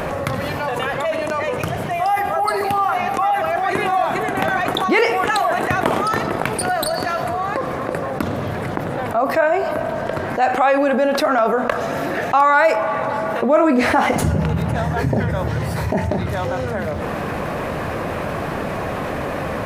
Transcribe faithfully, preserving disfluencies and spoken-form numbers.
Okay, that probably would have been a turnover. All right, what do we got? Can you tell about turnovers? Can you tell about turnovers?